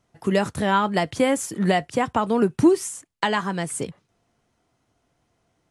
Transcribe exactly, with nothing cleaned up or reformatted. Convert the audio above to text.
La couleur très rare de la pièce, la pierre, pardon, le pousse à la ramasser.